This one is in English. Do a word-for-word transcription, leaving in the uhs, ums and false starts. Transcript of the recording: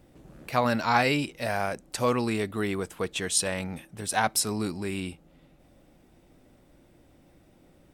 Kellen, I uh, totally agree with what you're saying. There's absolutely